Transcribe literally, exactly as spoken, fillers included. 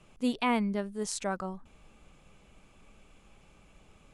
The end of the struggle.